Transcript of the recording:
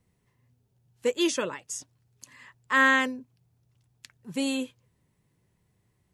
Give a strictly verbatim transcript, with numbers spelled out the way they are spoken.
the Israelites. And the